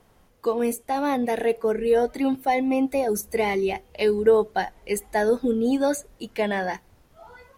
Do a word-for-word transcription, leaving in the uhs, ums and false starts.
Con esta banda recorrió triunfalmente Australia, Europa, Estados Unidos y Canadá.